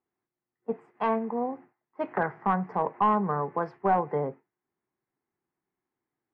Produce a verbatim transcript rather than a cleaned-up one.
Its angled, thicker frontal armor was welded.